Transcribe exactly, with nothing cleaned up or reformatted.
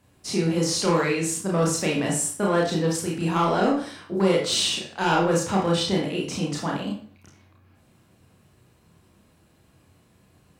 to his stories, the most famous, The Legend of Sleepy Hollow, which uh, was published in eighteen twenty.